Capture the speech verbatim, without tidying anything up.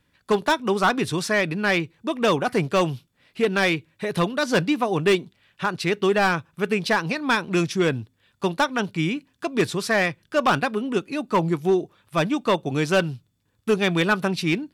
Công tác đấu giá biển số xe đến nay bước đầu đã thành công. Hiện nay, hệ thống đã dần đi vào ổn định, hạn chế tối đa về tình trạng nghẽn mạng đường truyền. Công tác đăng ký, cấp biển số xe cơ bản đáp ứng được yêu cầu nghiệp vụ và nhu cầu của người dân. Từ ngày mười lăm tháng chín,